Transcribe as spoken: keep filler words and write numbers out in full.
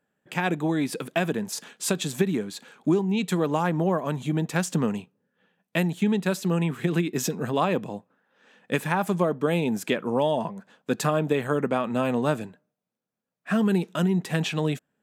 categories of evidence, such as videos, we'll need to rely more on human testimony. And human testimony really isn't reliable. If half of our brains get wrong the time they heard about nine eleven, how many unintentionally